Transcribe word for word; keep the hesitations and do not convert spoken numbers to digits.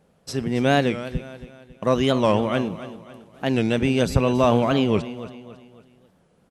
بن مالك رضي الله عنه أن النبي صلى الله عليه وسلم